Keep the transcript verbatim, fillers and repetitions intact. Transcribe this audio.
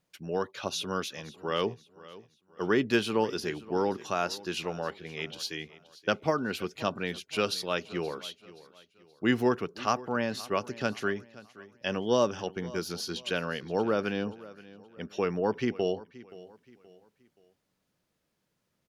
more customers and grow? Array Digital is a world-class digital marketing agency that partners with companies just like yours. We've worked with top brands throughout the country and love helping businesses generate more revenue, employ more people,